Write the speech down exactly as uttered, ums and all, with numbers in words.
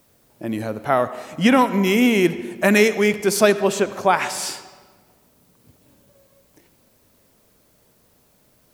and you have the power. You don't need an eight-week discipleship class.